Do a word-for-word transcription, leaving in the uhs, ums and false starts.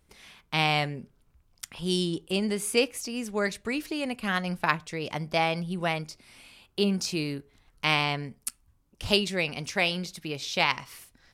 Um, he, in the sixties, worked briefly in a canning factory, and then he went into um, catering and trained to be a chef.